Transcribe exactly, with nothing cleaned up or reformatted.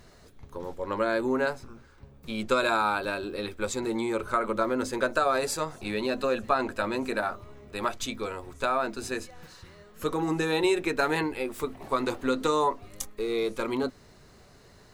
como por nombrar algunas. Y toda la, la, la explosión de New York Hardcore también, nos encantaba eso. Y venía todo el punk también, que era de más chico, que nos gustaba. Entonces fue como un devenir que también eh, fue cuando explotó, eh, terminó